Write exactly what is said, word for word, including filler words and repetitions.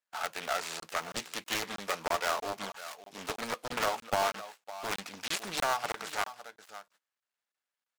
hat ihn also sozusagen mitgegeben, dann war der oben in der Umlaufbahn und in diesem Jahr hat er gesagt,